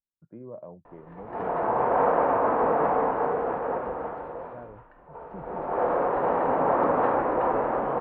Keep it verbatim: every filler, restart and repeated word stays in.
activa, aunque no. Claro.